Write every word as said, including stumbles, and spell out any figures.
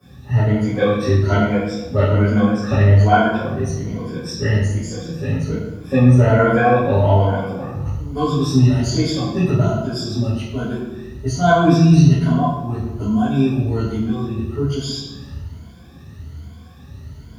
having to go to cutting edge, what, what is known as cutting edge laboratories, being able to experience these sorts of things with things that are available all around the world. Those of us in the United States don't think about this as much, but it, it's not always easy to come up with the money or the ability to purchase